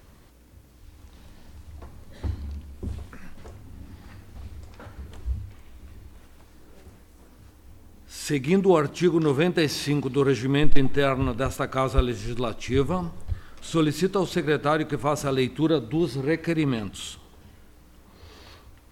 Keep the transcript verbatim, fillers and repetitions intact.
Seguindo o artigo noventa e cinco do regimento interno desta Casa Legislativa, solicito ao secretário que faça a leitura dos requerimentos.